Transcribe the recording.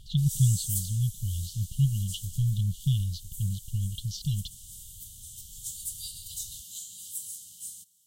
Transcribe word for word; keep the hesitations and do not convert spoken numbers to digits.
King consuls likewise the privilege of holding fairs upon his private estate.